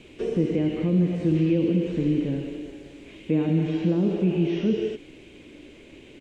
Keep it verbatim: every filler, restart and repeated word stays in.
der komme zu mir und trinke. Wer an mich glaubt, wie die Schrift